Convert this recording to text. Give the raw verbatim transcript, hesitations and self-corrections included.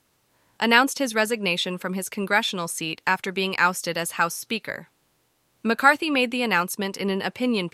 announced his resignation from his congressional seat after being ousted as House Speaker. McCarthy made the announcement in an opinion